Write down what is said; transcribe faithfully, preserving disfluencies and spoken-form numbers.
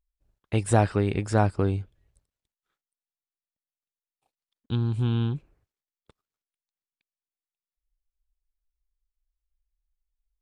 Exactly, exactly. Mm-hmm.